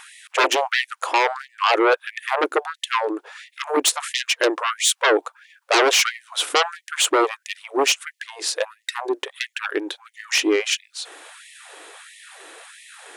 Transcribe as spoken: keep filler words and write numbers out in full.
judging by the calmly moderate and amicable tone in which the French emperor spoke. Balashaiv was firmly persuaded that he wished for peace and intended to enter into negotiations.